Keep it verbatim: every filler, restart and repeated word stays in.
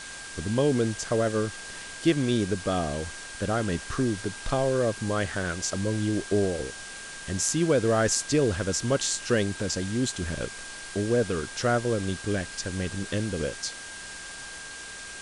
For the moment, however, give me the bow, that I may prove the power of my hands among you all, and see whether I still have as much strength as I used to have, or whether travel and neglect have made an end of it.